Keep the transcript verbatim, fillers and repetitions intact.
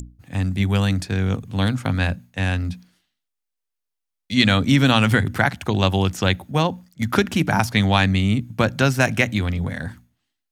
and be willing to learn from it. And, you know, even on a very practical level, it's like, well, you could keep asking why me, but does that get you anywhere?